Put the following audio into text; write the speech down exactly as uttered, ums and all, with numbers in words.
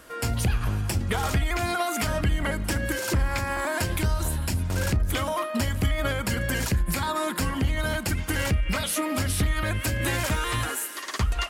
Gabime was gabime ti ti ekos Flok mi thine ti ti Zamër kur mire ti ti Dhe shumë dëshime ti ti